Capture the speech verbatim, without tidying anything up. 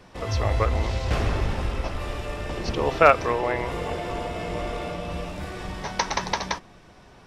That's the wrong button. Still fat rolling.